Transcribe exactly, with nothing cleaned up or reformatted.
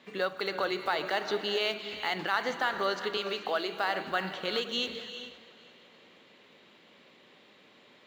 Playoff के लिए qualify कर चुकी है एंड राजस्थान रॉयल्स की टीम भी क्वालिफायर वन खेलेगी।